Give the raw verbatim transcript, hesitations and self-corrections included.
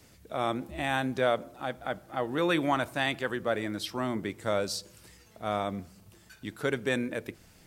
Um, and uh, I, I, I really want to thank everybody in this room because um, you could have been at the